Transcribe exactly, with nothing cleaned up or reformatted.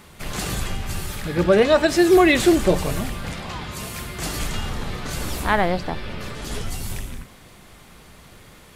Lo que podrían hacerse es morirse un poco, ¿no? Ahora ya está.